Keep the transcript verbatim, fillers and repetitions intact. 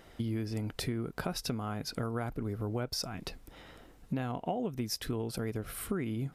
using to customize a RapidWeaver website. Now, all of these tools are either free